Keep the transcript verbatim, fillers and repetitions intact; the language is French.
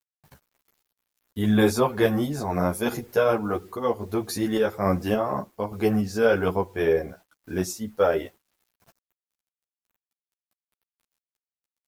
Il les organise en un véritable corps d'auxiliaires indiens organisé à l'européenne, les Cipayes.